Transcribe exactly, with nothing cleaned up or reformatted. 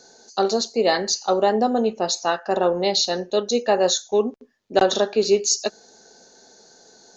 Els aspirants hauran de manifestar que reuneixen tots i cadascun dels requisits exposats.